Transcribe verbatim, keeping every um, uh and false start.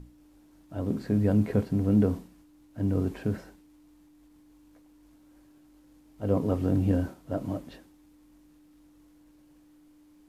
I look through the uncurtained window and know the truth. I don't love living here that much.